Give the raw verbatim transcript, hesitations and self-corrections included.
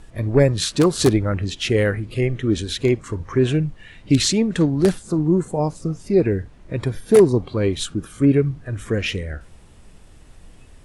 and when, still sitting on his chair, he came to his escape from prison, he seemed to lift the roof off the theatre and to fill the place with freedom and fresh air.